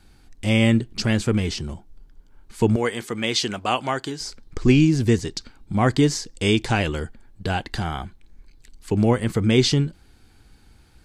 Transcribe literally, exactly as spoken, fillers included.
and transformational. For more information about Marcus, please visit marcus a kyler dot com. For more information